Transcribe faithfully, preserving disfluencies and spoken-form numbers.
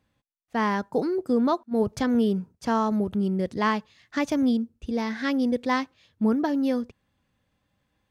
Và cũng cứ mốc một trăm nghìn cho một nghìn lượt like, hai trăm nghìn thì là hai nghìn lượt like, muốn bao nhiêu thì